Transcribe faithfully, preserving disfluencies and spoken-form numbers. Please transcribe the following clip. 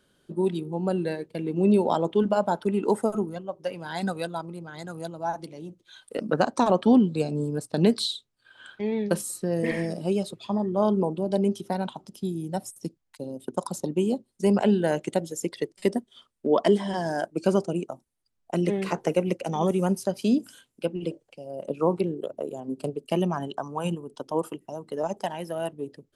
جوا لي وهم اللي كلموني، وعلى طول بقى بعتوا لي الاوفر، ويلا ابدأي معانا ويلا اعملي معانا ويلا بعد العيد. بدأت على طول يعني، ما استنيتش. امم. بس آه، هي سبحان الله الموضوع ده، ان انت فعلا حطيتي نفسك في طاقة سلبية زي ما قال كتاب ذا سيكريت كده، وقالها بكذا طريقة. قال لك امم. حتى جاب لك، انا عمري ما انسى فيه، جاب لك آه، الراجل يعني كان بيتكلم عن الاموال والتطور في الحياة وكده، واحد كان عايز يغير بيته،